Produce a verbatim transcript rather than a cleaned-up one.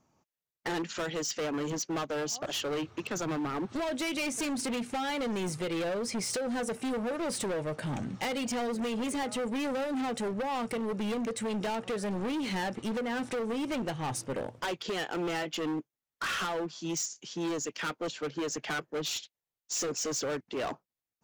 and for his family, his mother especially, because I'm a mom. While J J seems to be fine in these videos, he still has a few hurdles to overcome. Eddie tells me he's had to relearn how to walk and will be in between doctors and rehab even after leaving the hospital. I can't imagine how he's, he has accomplished what he has accomplished since this ordeal.